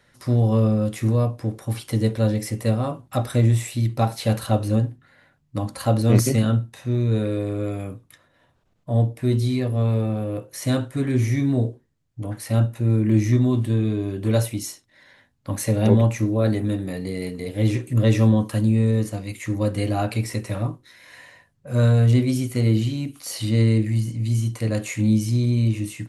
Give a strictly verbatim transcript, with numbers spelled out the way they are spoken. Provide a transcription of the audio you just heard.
pour, euh, tu vois, pour profiter des plages, et cetera. Après, je suis parti à Trabzon. Donc, Trabzon, c'est Ok. un peu, euh, on peut dire, euh, c'est un peu le jumeau. Donc, c'est un peu le jumeau de, de la Suisse. Donc, c'est Ok. vraiment, tu vois, les mêmes, les, les régions, une région montagneuse avec, tu vois, des lacs, et cetera. Euh, j'ai visité l'Égypte, j'ai vi- visité la Tunisie, je suis